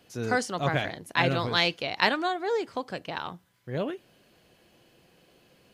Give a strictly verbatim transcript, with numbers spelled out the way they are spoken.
A, Personal okay. preference. I, I don't, don't like it. I'm not really a cold cut gal. Really?